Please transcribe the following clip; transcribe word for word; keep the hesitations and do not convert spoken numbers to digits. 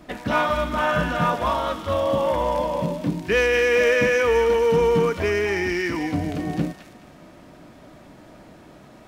Come and I want to day, oh, day, oh.